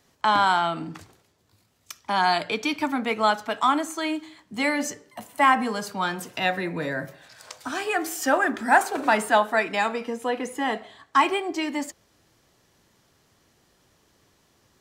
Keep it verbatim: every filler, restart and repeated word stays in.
Um, uh, it did come from Big Lots, but honestly, there's fabulous ones everywhere. I am so impressed with myself right now because, like I said, I didn't do this